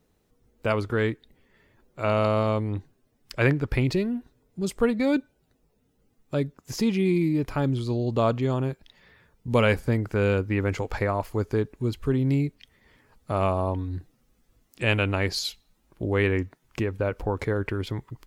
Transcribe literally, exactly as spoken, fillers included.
That was great. Um, I think the painting was pretty good. Like, the C G at times was a little dodgy on it, but I think the, the eventual payoff with it was pretty neat. Um, and a nice way to give that poor character some